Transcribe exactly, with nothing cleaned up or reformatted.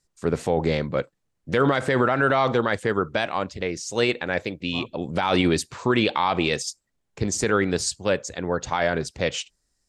for the full game, but they're my favorite underdog. They're my favorite bet on today's slate. And I think the wow. value is pretty obvious considering the splits and where Taillon is pitched